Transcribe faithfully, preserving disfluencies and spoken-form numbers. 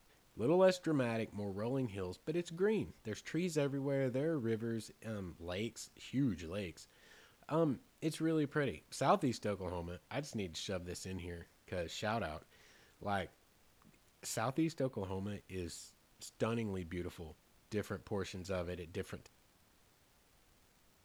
A little less dramatic, more rolling hills, but it's green. There's trees everywhere. There are rivers, um, lakes, huge lakes. Um, it's really pretty. Southeast Oklahoma, I just need to shove this in here because shout out. Like, Southeast Oklahoma is stunningly beautiful. Different portions of it at different